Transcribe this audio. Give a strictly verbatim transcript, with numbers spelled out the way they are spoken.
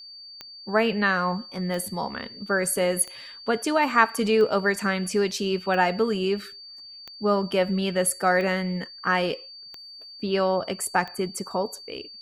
right now in this moment versus what do I have to do over time to achieve what I believe will give me this garden I feel expected to cultivate.